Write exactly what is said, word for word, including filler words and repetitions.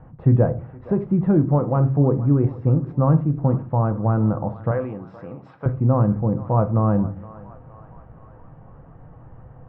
today. sixty-two point one four U S cents, ninety point five one Australian cents, fifty-nine point five nine